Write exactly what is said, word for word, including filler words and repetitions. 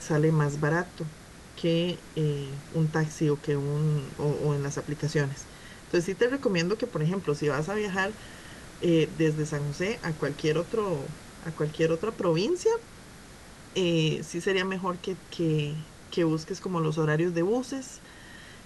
sale más barato que eh, un taxi o que un o, o en las aplicaciones. Entonces sí te recomiendo que, por ejemplo, si vas a viajar eh, desde San José a cualquier otro a cualquier otra provincia, eh, sí sería mejor que, que, que busques como los horarios de buses